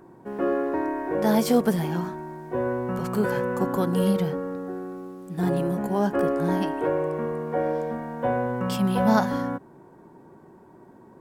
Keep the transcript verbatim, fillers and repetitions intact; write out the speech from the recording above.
大丈夫だよ。僕がここにいる。何も怖くない。君は